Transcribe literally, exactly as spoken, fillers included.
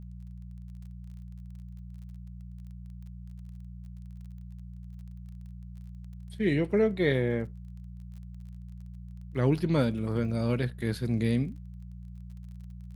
Sí, yo creo que la última de los Vengadores, que es Endgame,